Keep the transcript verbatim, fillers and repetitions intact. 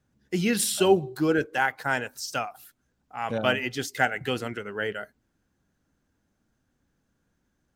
He is so good at that kind of stuff, um, yeah. but it just kind of goes under the radar.